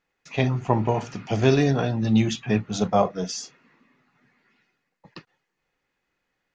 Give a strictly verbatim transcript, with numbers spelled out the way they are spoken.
came from both the pavilion and the newspapers about this.